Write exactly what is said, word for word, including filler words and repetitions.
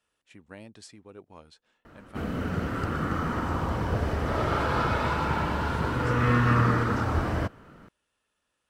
She ran to see what it was and found